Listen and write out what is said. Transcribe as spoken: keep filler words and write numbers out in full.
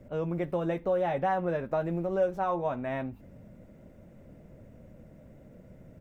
เออมึงจะตัวเล็กตัวใหญ่ได้หมดเลยแต่ตอนนี้มึงต้องเลิกเศร้าก่อนแนน